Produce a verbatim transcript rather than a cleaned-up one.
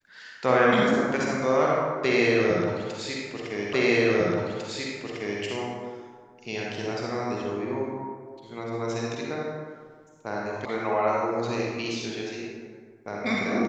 Todavía no me está empezando a dar, pero de a poquito sí, porque de hecho, pero de a poquito sí, porque de hecho, eh, aquí en la zona donde yo vivo, es una zona céntrica, están en renovar algunos edificios y así, están entre,